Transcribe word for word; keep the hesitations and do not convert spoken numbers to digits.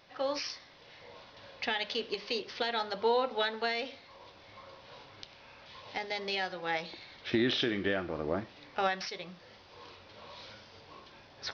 Trying to keep your feet flat on the board one way and then the other way. She is sitting down, by the way. Oh, I'm sitting.